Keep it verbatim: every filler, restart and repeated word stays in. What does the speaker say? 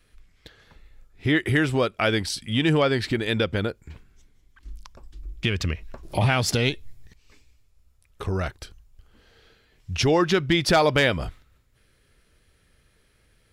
Here, here's what I think. You know who I think is going to end up in it? Give it to me. Ohio State. Correct. Georgia beats Alabama.